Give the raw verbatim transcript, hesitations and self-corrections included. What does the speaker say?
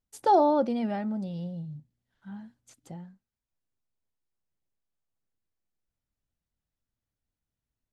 했어, 니네 외할머니. 아, 진짜.